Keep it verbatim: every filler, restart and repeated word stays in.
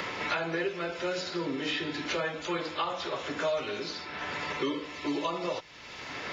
I made it my personal mission to try and point out to Afrikaners who, who on the